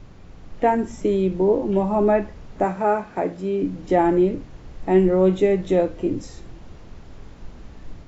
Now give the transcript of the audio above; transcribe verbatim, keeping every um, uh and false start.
Tan Si Bo, Mohammad Taha Haji Jamil, and Roger Jerkins.